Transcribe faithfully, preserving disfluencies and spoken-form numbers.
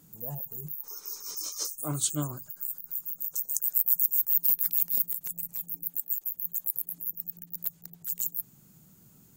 Yeah, dude. I don't smell it.